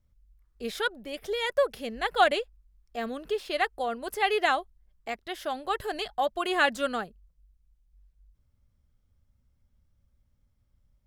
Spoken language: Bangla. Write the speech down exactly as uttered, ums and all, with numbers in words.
এসব দেখলে এত ঘেন্না করে! এমনকি সেরা কর্মচারীরাও একটা সংগঠনে অপরিহার্য নয়।